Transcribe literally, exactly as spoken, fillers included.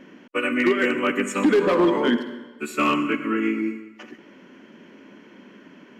But I mean, again, like it's some to some degree.